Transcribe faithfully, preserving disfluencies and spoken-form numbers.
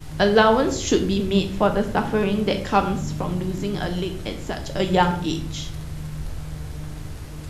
Allowance should be made for the suffering that comes from losing a leg at such a young age.